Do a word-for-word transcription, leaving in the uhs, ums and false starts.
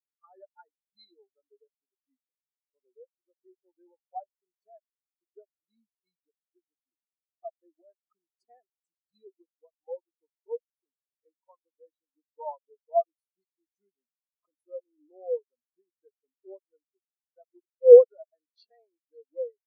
I, I yield unto the rest of the people. So the rest of the people, they were quite content to just leave Egypt physically. But they weren't content to deal with what Moses was focusing in conversation with God, where God is speaking to them concerning laws and precepts and ordinances that would order and change their ways.